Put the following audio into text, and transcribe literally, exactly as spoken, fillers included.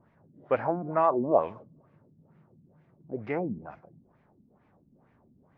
But have not love, I gain nothing.